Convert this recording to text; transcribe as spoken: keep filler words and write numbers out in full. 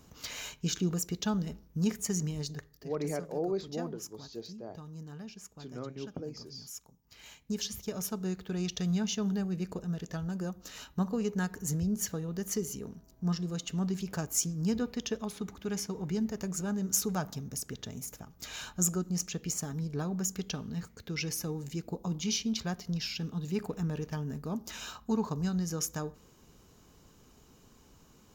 Jeśli ubezpieczony nie chce zmieniać dotychczasowego podziału składki, to nie należy składać żadnego wniosku. Nie wszystkie osoby, które jeszcze nie osiągnęły wieku emerytalnego, mogą jednak zmienić swoją decyzję. Możliwość modyfikacji nie dotyczy osób, które są objęte tzw. suwakiem bezpieczeństwa. Zgodnie z przepisami dla ubezpieczonych, którzy są w wieku o dziesięć lat niższym od wieku emerytalnego, uruchomiony został